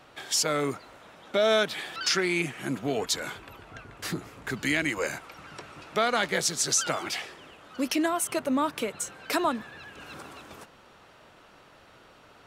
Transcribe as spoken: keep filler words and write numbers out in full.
So, bird, tree, and water. Could be anywhere. But I guess it's a start. We can ask at the market. Come on.